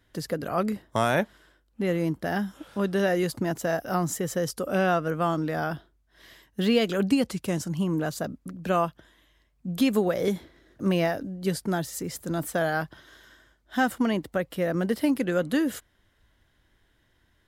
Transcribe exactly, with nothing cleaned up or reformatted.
drag. Nej. Det är det ju inte. Och det där just med att så här, anse sig stå över vanliga regler. Och det tycker jag är en sån himla så här, bra giveaway med just narcissisterna. Att så här, här får man inte parkera, men det tänker du att du